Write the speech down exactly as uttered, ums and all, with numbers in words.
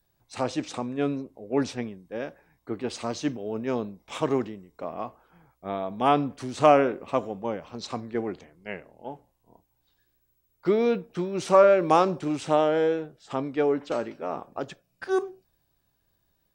사십삼 년 오월생인데 그게 사십오 년 팔월이니까 만 두 살하고 뭐예요? 한 삼 개월 됐네요. 그 두 살, 만 두 살, 삼 개월짜리가 아주